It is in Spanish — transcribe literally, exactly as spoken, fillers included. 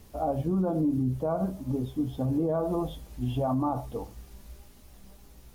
Ayuda militar de sus aliados Yamato.